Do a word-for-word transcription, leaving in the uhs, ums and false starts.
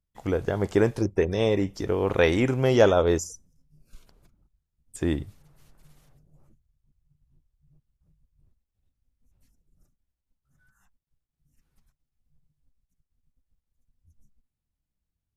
películas, ya me quiero entretener y quiero reírme y a la vez. Sí.